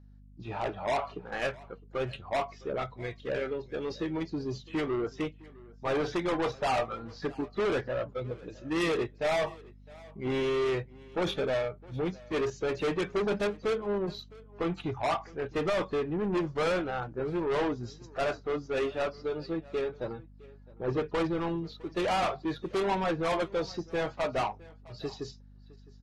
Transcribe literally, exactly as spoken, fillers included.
de hard rock na época, punk rock, sei lá como é que era, eu não, eu não sei muitos estilos assim, mas eu sei que eu gostava. Sepultura, que era a banda brasileira e tal, e poxa, era muito interessante. Aí depois até teve uns punk rock, né? Teve, ó, teve Nirvana, Guns N' Roses, esses caras todos aí já dos anos oitenta, né? Mas depois eu não escutei. Ah, eu escutei uma mais nova que é o System of a Down. Não sei se